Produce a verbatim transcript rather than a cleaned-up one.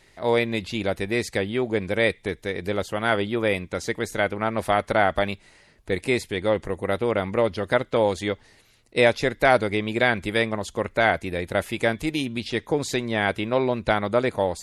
O N G, la tedesca Jugendrettet, e della sua nave Juventa, sequestrata un anno fa a Trapani, perché, spiegò il procuratore Ambrogio Cartosio, è accertato che i migranti vengono scortati dai trafficanti libici e consegnati non lontano dalle coste